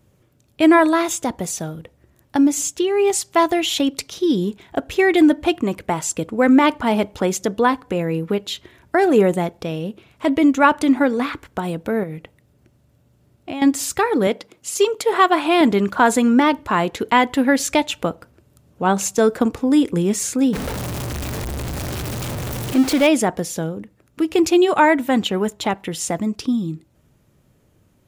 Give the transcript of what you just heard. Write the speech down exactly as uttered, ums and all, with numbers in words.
In our last episode, a mysterious feather-shaped key appeared in the picnic basket where Magpie had placed a blackberry which, earlier that day, had been dropped in her lap by a bird. And Scarlet seemed to have a hand in causing Magpie to add to her sketchbook, while still completely asleep. In today's episode, we continue our adventure with Chapter seventeen.